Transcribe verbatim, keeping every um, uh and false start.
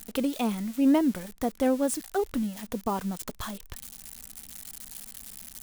Raggedy Ann remembered that there was an opening at the bottom of the pipe.